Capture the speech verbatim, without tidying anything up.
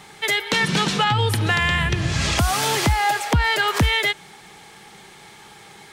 Mister Postman.